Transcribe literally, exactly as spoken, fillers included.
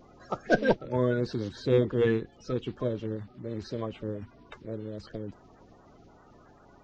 Warren, this was so great. Such a pleasure. Thanks so much for letting us come.